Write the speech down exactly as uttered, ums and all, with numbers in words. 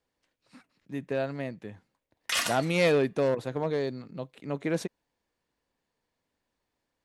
Literalmente. Da miedo y todo. O sea, es como que no, no, no quiero seguir.